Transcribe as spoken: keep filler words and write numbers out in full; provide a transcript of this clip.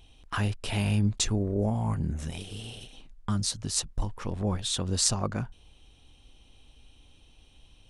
"I came to warn thee," answered the sepulchral voice of the saga.